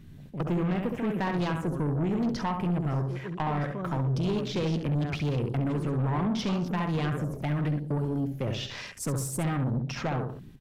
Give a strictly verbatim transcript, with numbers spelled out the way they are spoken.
What the omega three fatty acids we're really talking about are called D H A and E P A, and those are long-chain fatty acids found in oily fish. So salmon, trout,